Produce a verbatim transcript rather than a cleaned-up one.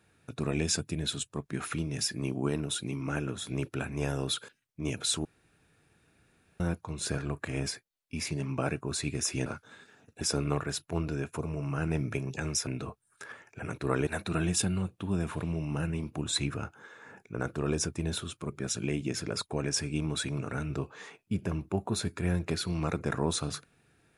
La naturaleza tiene sus propios fines, ni buenos, ni malos, ni planeados, ni absurdos. Nada con ser lo que es, y sin embargo sigue siendo. Esa no responde de forma humana en venganza. La naturaleza, la naturaleza no actúa de forma humana impulsiva. La naturaleza tiene sus propias leyes, las cuales seguimos ignorando, y tampoco se crean que es un mar de rosas